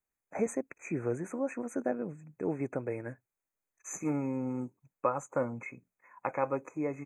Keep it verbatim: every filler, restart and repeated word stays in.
receptivas. Isso eu acho que você deve ouvi- ouvir também, né? Sim, bastante. Acaba que a